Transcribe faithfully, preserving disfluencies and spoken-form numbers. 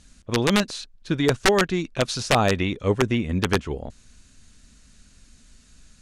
The limits to the authority of society over the individual.